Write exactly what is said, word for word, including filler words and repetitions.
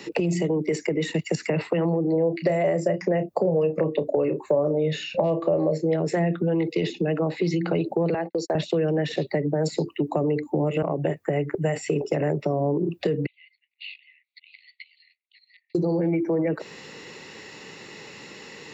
kényszerintézkedésekhez kell folyamodniuk, de ezeknek komoly protokolljuk van, és alkalmazni az elkülönítést meg a fizikai korlátozást olyan esetekben szoktuk, amikor a beteg veszélyt jelent a többi. Tudom, hogy mit mondjak.